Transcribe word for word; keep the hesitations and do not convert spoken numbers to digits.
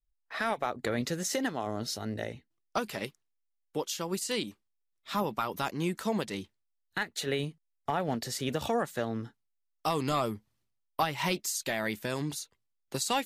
How about going to the cinema on Sunday? OK. What shall we see? How about that new comedy? Actually, I want to see the horror film. Oh no. I hate scary films. The sci-fi